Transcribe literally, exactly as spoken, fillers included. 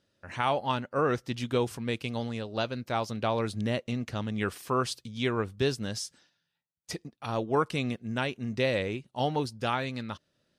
How on earth did you go from making only eleven thousand dollars net income in your first year of business to uh, working night and day, almost dying in the